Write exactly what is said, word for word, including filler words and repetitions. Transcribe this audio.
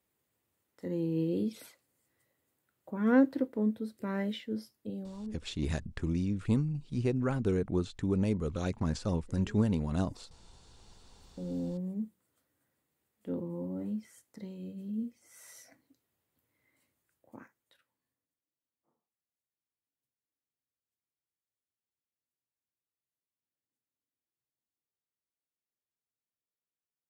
três, quatro pontos baixos e um aumento. If she had to leave him, he had rather it was to a neighbor like myself than to anyone else. Um, dois, três, quatro.